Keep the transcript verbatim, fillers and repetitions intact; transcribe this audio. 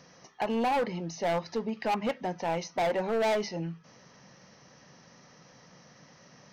allowed himself to become hypnotized by the horizon.